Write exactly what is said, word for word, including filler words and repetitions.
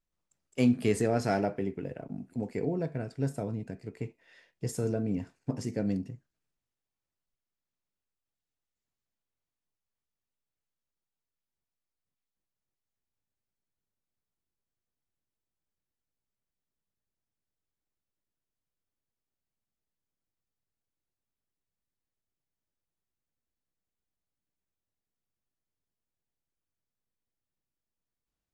en qué se basaba la película. Era como que, oh, la carátula está bonita, creo que esta es la mía, básicamente.